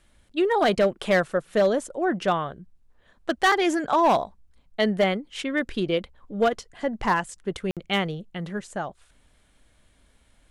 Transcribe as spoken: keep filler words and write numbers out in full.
You know I don't care for Phyllis or John. But that isn't all." And then she repeated what had passed between Annie and herself.